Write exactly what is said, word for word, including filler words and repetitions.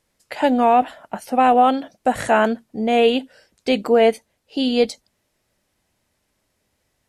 cyngor, athrawon, bychan, neu digwydd, hyd